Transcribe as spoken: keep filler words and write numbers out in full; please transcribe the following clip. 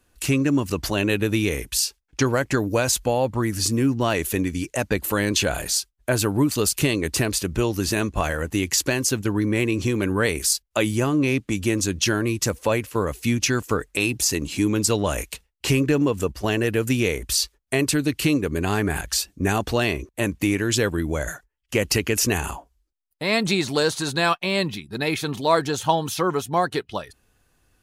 Kingdom of the Planet of the Apes. Director Wes Ball breathes new life into the epic franchise. As a ruthless king attempts to build his empire at the expense of the remaining human race, a young ape begins a journey to fight for a future for apes and humans alike. Kingdom of the Planet of the Apes. Enter the kingdom in IMAX, now playing, and theaters everywhere. Get tickets now. Angie's List is now Angie, the nation's largest home service marketplace.